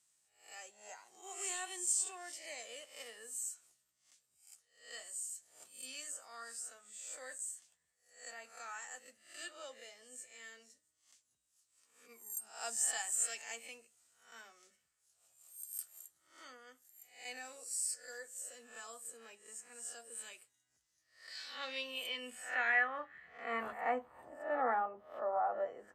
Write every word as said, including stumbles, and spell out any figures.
Uh, yeah, what we have in store today is this. These are some shorts that I got at the Goodwill bins, and I'm obsessed. Like, I think, um, hmm, I know skirts and belts and, like, this kind of stuff is, like, coming in style, and I, it's been around for a while, but it's